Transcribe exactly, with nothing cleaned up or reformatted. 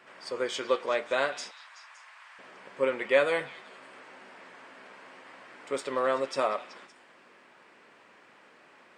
So they should look like that. Put them together, twist them around the top.